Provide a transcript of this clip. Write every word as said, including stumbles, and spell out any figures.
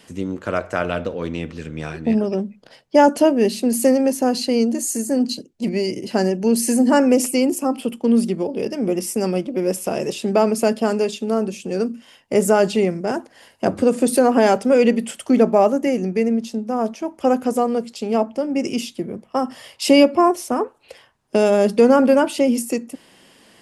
istediğim karakterlerde oynayabilirim yani. Umarım. Ya tabii şimdi senin mesela şeyinde sizin ç- gibi hani bu sizin hem mesleğiniz hem tutkunuz gibi oluyor değil mi? Böyle sinema gibi vesaire. Şimdi ben mesela kendi açımdan düşünüyorum. Eczacıyım ben. Ya profesyonel hayatıma öyle bir tutkuyla bağlı değilim. Benim için daha çok para kazanmak için yaptığım bir iş gibi. Ha şey yaparsam e, dönem dönem şey hissettim.